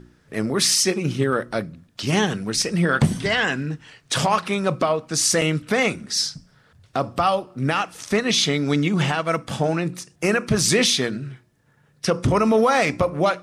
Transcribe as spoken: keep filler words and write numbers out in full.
And we're sitting here again, we're sitting here again talking about the same things, about not finishing when you have an opponent in a position to put them away. But what